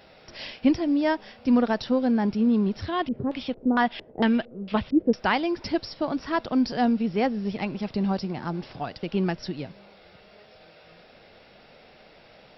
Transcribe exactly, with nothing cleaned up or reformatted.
Hinter mir die Moderatorin Nandini Mitra, die frage ich jetzt mal, ähm, was sie für Stylingstipps für uns hat und ähm, wie sehr sie sich eigentlich auf den heutigen Abend freut. Wir gehen mal zu ihr.